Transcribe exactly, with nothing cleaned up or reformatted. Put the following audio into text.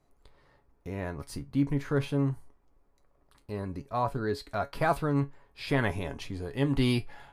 And let's see, Deep Nutrition. And the author is uh, Catherine Shanahan. She's an M D